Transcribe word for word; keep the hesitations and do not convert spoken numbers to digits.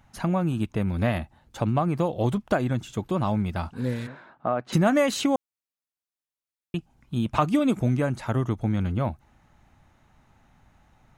상황이기 때문에 전망이 더 어둡다 이런 지적도 나옵니다. 네. 어, 지난해 시월 이 박 의원이 공개한 자료를 보면은요.